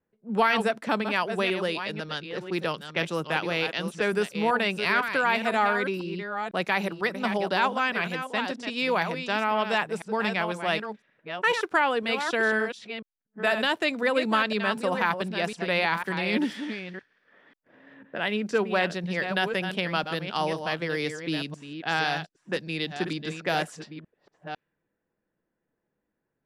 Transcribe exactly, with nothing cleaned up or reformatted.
winds up coming out way late in the month if we don't schedule it that way. And so this morning, after I had already, like I had written the whole outline, I had sent it to you, I had done all of that, this morning I was like, I should probably make sure that nothing really monumental happened yesterday afternoon. That I need to wedge in here. Nothing came up in all of my various feeds uh, that needed to be discussed.